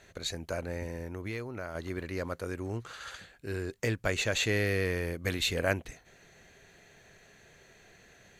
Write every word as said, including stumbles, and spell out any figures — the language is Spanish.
presentant en Ubieu, na llibreria Mataderú, el, el paisatge beligerante.